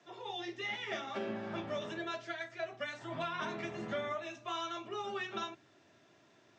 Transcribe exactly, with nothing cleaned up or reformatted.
Holy damn! I'm frozen in my tracks, gotta press rewind, cause this girl is fine, I'm blue in my...